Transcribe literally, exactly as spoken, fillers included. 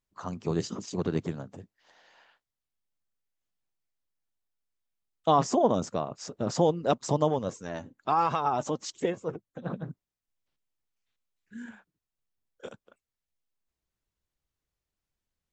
環境で仕事できるなんて。あ、そうなんですか。そ、そん、やっぱそんなもんなんですね。ああ、そっち系、それ。